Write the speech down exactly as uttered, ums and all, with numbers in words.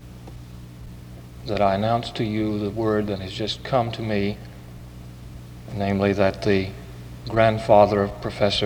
that I announce to you the word that has just come to me, namely that the grandfather of Professor